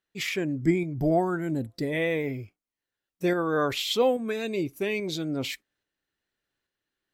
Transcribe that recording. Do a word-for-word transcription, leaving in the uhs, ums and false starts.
being born in a day. There are so many things in the